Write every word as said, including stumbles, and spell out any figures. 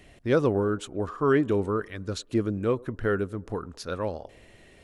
The other words were hurried over and thus given no comparative importance at all.